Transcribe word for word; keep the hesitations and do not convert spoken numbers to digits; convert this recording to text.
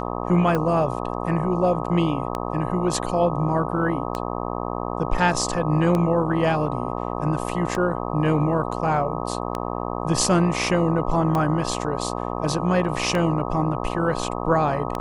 whom I loved, and who loved me, and who was called Marguerite. The past had no more reality, and the future no more clouds. The sun shone upon my mistress, as it might have shone upon the purest bride